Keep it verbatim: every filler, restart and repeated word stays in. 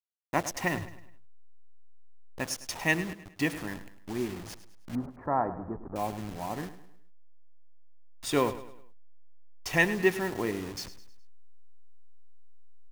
That's ten. That's ten different ways you've tried to get the dog in the water. So, ten different ways